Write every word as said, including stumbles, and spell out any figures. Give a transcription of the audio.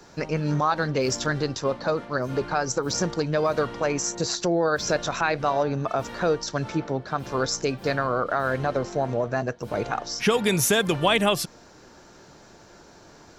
in modern days turned into a coat room because there was simply no other place to store such a high volume of coats when people come for a state dinner or, or another formal event at the White House. Shogan said the White House